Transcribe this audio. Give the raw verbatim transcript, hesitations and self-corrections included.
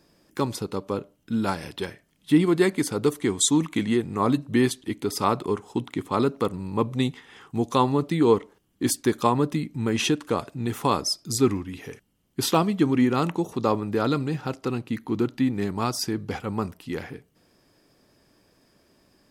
کم سطح پر لایا جائے۔ یہی وجہ ہے کہ اس ہدف کے حصول کے لیے نالج بیسڈ اقتصاد اور خود کفالت پر مبنی مقاومتی اور استقامتی معیشت کا نفاذ ضروری ہے۔ اسلامی جمہوریہ ایران کو خداوند عالم نے ہر طرح کی قدرتی نعمات سے بہرہ مند کیا ہے۔